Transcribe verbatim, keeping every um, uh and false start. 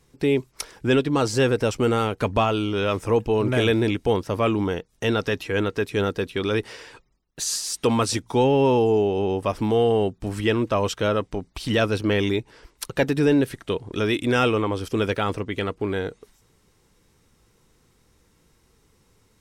Ότι δεν είναι ότι μαζεύεται ας πούμε, ένα καμπάλ ανθρώπων ναι. και λένε λοιπόν θα βάλουμε ένα τέτοιο, ένα τέτοιο, ένα τέτοιο. Δηλαδή στο μαζικό βαθμό που βγαίνουν τα Όσκαρ από χιλιάδες μέλη, κάτι τέτοιο δεν είναι εφικτό. Δηλαδή είναι άλλο να μαζευτούν δέκα άνθρωποι και να πούνε